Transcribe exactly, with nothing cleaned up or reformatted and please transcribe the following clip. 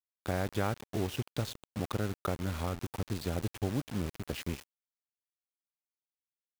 قیاجات اوسُکھ تَس مُقرر کرنہٕ حد کھۅتہٕ زیادٕ تھوومُت میٲنۍ تشویش۔